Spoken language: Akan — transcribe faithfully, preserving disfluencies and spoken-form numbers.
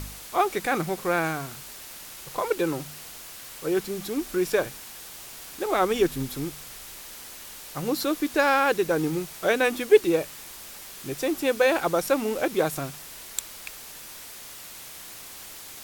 ɔnkeka ne ho koraa. Ɛkɔm de no, ɔyɛ tuntum firi sɛ ne maame yɛ tuntum. Ahosuo fitaa deda ne mu. Ɔyɛ nantwi bi deɛ. Ne tenten bɛyɛ abasa mu aduasa.